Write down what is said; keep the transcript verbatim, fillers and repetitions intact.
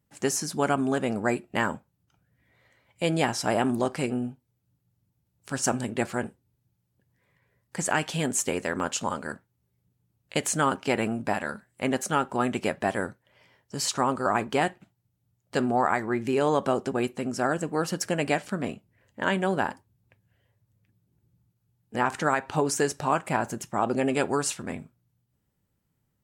This is what I'm living right now. And yes, I am looking for something different because I can't stay there much longer. It's not getting better, and it's not going to get better. The stronger I get, the more I reveal about the way things are, the worse it's going to get for me. And I know that. After I post this podcast, it's probably going to get worse for me.